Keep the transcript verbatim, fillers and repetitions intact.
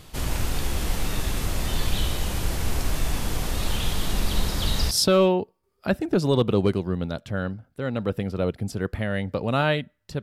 So I think there's a little bit of wiggle room in that term. There are a number of things that I would consider pairing, but when I tip